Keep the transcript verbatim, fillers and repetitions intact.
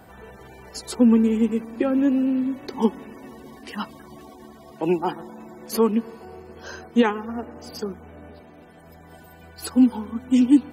소문이 뼈는 도펴. 엄마 손은 야손. 소문이는